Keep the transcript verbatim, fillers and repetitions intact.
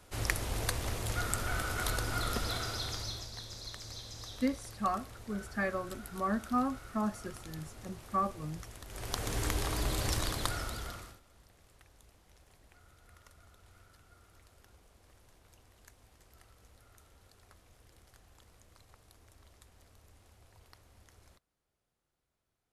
This talk was titled Markov Processes and Problems.